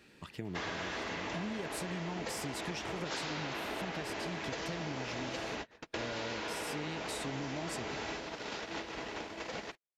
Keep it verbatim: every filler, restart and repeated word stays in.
Marqué, on a... Oui, absolument. C'est ce que je trouve absolument fantastique et tellement joué. Euh, c'est ce moment, c'est